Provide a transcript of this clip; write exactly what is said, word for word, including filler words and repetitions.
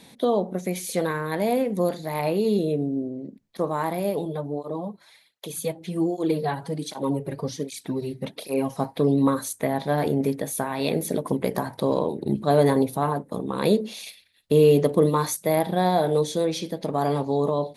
Tutto professionale, vorrei mh, trovare un lavoro che sia più legato, diciamo, al mio percorso di studi, perché ho fatto un master in data science, l'ho completato un paio di anni fa ormai, e dopo il master non sono riuscita a trovare lavoro